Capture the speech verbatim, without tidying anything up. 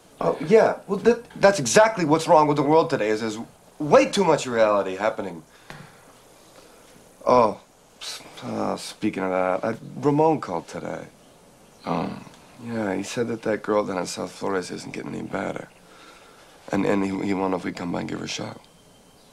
Oh, yeah. Well, that, that's exactly what's wrong with the world today, is there's way too much reality happening. Oh, uh, speaking of that, I, Ramon called today. Oh. Yeah, he said that that girl down in South Flores isn't getting any better. And, and he, he wanted if we'd come by and give her a shot.